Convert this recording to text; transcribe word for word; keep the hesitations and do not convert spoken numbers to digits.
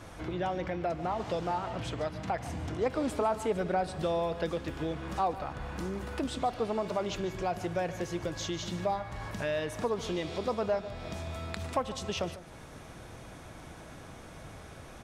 Idealny kandydat na auto, na na przykład taksi. Jaką instalację wybrać do tego typu auta? W tym przypadku zamontowaliśmy instalację B R C Sequence trzydzieści dwa z podłączeniem pod O B D w kwocie trzy tysiące.